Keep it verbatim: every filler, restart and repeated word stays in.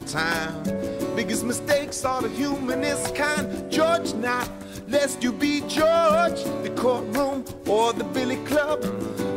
time. Biggest mistakes are the humanist kind. Judge not, lest you be judged. The courtroom or the billy club.